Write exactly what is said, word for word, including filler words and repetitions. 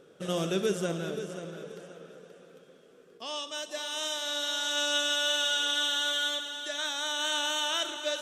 ناله بزنم. آمدم